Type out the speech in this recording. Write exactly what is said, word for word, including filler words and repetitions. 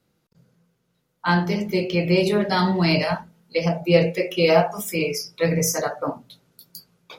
Antes de que Desjardins muera, les advierte que Apophis regresará pronto.